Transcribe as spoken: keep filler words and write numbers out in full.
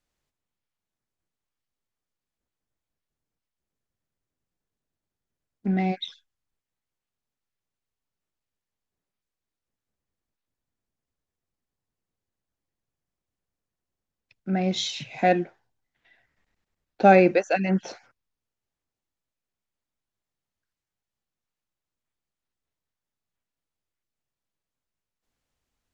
ماشي. ماشي حلو. طيب اسأل انت.